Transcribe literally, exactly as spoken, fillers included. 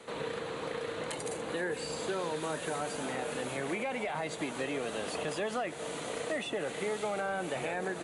There's so much awesome happening here. We got to get high-speed video of this because there's like there's shit up here going on. The hammer.